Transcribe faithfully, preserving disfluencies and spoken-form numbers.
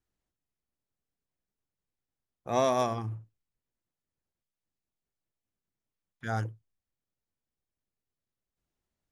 اه اه اه يعني